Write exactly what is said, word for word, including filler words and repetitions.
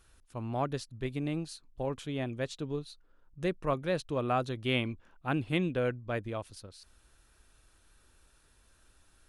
From modest beginnings, poultry and vegetables, they progressed to a larger game unhindered by the officers.